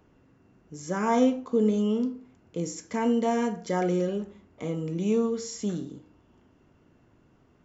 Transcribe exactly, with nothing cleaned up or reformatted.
Zai Kuning Iskandar Jalil and Liu Si